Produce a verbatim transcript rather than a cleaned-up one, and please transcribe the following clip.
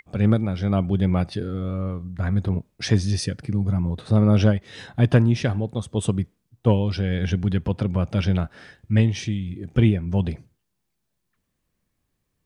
priemerná žena bude mať, dajme tomu, šesťdesiat kilogramov. To znamená, že aj, aj tá nižšia hmotnosť spôsobí to, že, že bude potrebovať tá žena menší príjem vody.